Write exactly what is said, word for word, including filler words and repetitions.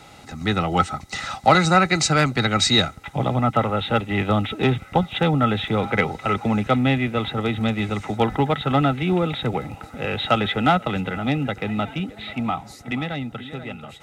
També de la UEFA. Hores d'ara, què en sabem, Pere Garcia? Hola, bona tarda, Sergi. Doncs es, pot ser una lesió greu. El comunicat mèdic dels serveis mèdics del Futbol Club Barcelona diu el següent. Eh, S'ha lesionat a l'entrenament d'aquest matí Simao. Primera impressió diagnòstica.